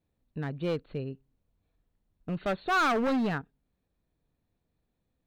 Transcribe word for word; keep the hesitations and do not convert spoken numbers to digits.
na jete. Mfaso a wonya